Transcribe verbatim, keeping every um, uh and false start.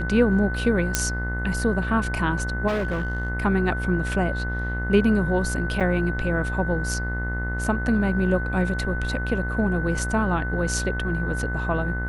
deal more curious, I saw the half-caste, Warrigal, coming up from the flat, leading a horse and carrying a pair of hobbles. Something made me look over to a particular corner where Starlight always slept when he was at the Hollow.